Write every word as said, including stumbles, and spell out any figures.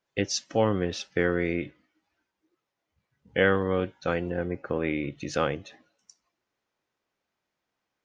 Its form is very aerodynamically designed.